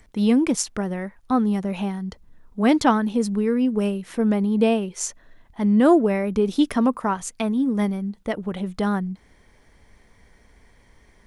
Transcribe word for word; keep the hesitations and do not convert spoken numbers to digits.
The youngest brother, on the other hand, went on his weary way for many days, and nowhere did he come across any linen that would have done.